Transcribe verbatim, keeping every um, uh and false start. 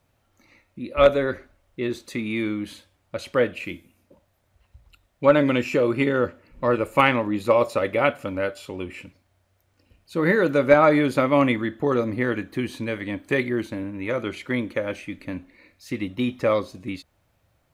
The other is to use a spreadsheet. What I'm going to show here are the final results I got from that solution. So here are the values. I've only reported them here to two significant figures, and in the other screencast you can see the details of these.